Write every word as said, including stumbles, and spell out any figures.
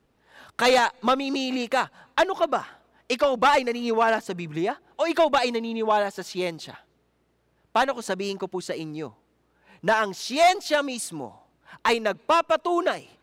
Kaya mamimili ka. Ano ka ba? Ikaw ba ay naniniwala sa Biblia? O ikaw ba ay naniniwala sa siyensya? Paano ko sabihin ko po sa inyo na ang siyensya mismo ay nagpapatunay